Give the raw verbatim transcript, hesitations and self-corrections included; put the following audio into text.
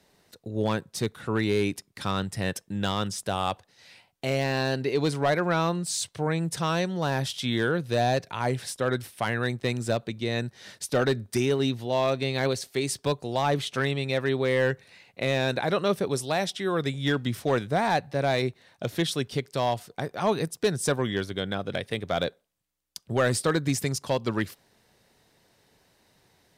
want to create content nonstop. And it was right around springtime last year that I started firing things up again, started daily vlogging. I was Facebook live streaming everywhere. And I don't know if it was last year or the year before that that I officially kicked off. I, oh, it's been several years ago now that I think about it, where I started these things called the Ref-